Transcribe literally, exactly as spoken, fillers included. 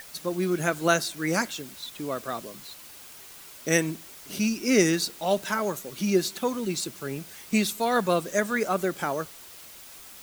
but we would have less reactions to our problems. And he is all-powerful. He is totally supreme. He is far above every other power.